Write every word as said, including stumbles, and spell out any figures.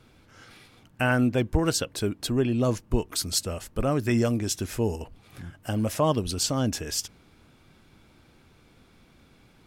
And they brought us up to, to really love books and stuff. But I was the youngest of four, and my father was a scientist.